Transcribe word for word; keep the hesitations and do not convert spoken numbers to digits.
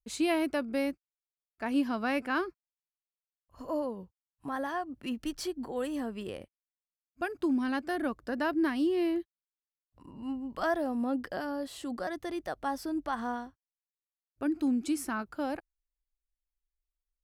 कशी आहे तब्येत? काही हवंय का? हो, मला बीपीची गोळी हवी आहे. पण तुम्हाला तर रक्तदाब नाहीये. बरं, मग अ, शुगर तरी तपासून पहा. पण तुमची साखर